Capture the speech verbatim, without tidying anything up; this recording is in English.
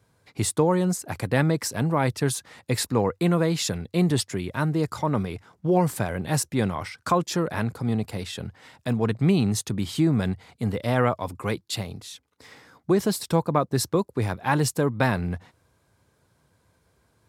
Historians, academics and writers explore innovation, industry and the economy, warfare and espionage, culture and communication, and what it means to be human in the era of great change. With us to talk about this book we have Alistair Benn.